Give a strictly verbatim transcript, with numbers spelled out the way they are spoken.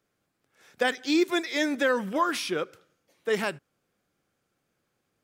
that even in their worship, they had